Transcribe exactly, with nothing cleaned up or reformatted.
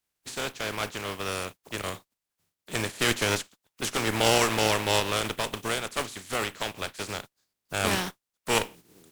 research, I imagine over the, you know, in the future, there's, there's going to be more and more and more learned about the brain. It's obviously very complex, isn't it? Um, yeah. But